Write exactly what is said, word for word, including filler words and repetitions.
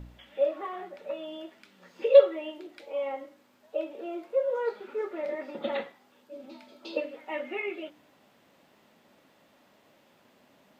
It has a ceiling, and it is similar to Jupiter because it's a very big